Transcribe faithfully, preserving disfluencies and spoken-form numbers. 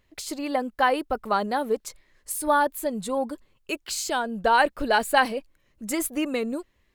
ਸ਼੍ਰੀਲੰਕਾਈ ਪਕਵਾਨਾਂ ਵਿੱਚ ਸੁਆਦ ਸੰਜੋਗ ਇੱਕ ਸ਼ਾਨਦਾਰ ਖੁਲਾਸਾ ਹੈ ਜਿਸ ਦੀ ਮੈਨੂੰ